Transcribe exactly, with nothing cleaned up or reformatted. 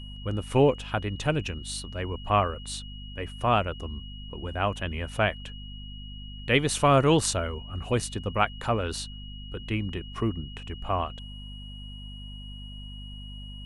When the fort had intelligence that they were pirates, they fired at them, but without any effect. Davis fired also, and hoisted the black colours, but deemed it prudent to depart.